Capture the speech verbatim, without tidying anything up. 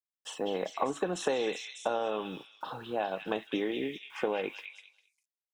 say I was gonna say, um, oh yeah, my theory for like